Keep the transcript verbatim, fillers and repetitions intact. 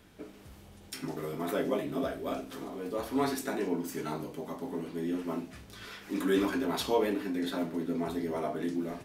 Como que lo demás da igual y no da igual. Pero de todas formas están evolucionando, poco a poco los medios van incluyendo gente más joven, gente que sabe un poquito más de qué va la película.